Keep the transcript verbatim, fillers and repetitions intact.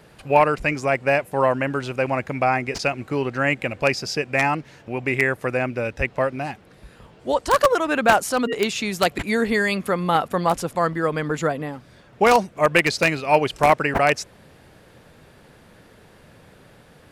water, things like that for our members if they want to come by and get something cool to drink and a place to sit down. We'll be here for them to take part in that. Well, talk a little bit about some of the issues like that you're hearing from uh, from lots of Farm Bureau members right now. Well, our biggest thing is always property rights.